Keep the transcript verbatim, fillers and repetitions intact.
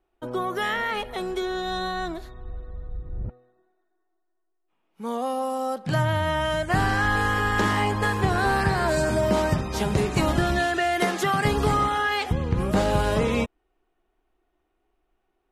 Cô gái anh đương một lần anh ta nữa rồi, chẳng thể yêu thương em bên em cho đến cuối. Vậy